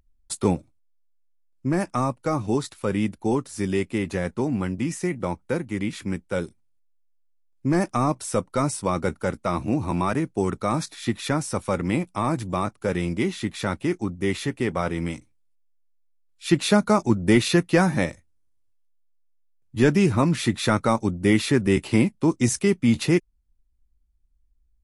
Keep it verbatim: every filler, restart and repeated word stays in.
दोस्तों, मैं आपका होस्ट फरीदकोट जिले के जैतो मंडी से डॉक्टर गिरीश मित्तल। मैं आप सबका स्वागत करता हूं हमारे पॉडकास्ट शिक्षा सफर में। आज बात करेंगे शिक्षा के उद्देश्य के बारे में। शिक्षा का उद्देश्य क्या है? यदि हम शिक्षा का उद्देश्य देखें तो इसके पीछे